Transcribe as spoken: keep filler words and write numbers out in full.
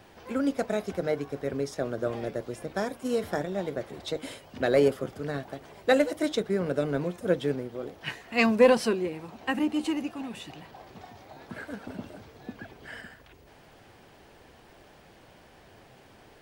L'unica pratica medica permessa a una donna da queste parti è fare la levatrice. Ma lei è fortunata. La levatrice qui è una donna molto ragionevole. È un vero sollievo. Avrei piacere di conoscerla.